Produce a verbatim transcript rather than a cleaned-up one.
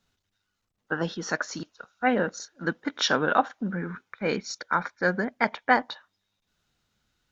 Whether he succeeds or fails, the pitcher will often be replaced after the at-bat.